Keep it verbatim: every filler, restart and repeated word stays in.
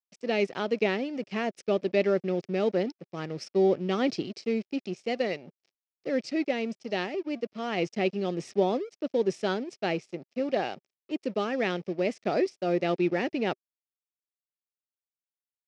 Yesterday's other game, the Cats got the better of North Melbourne, the final score ninety to fifty-seven. There are two games today, with the Pies taking on the Swans before the Suns face St Kilda. It's a bye round for West Coast, though they'll be ramping up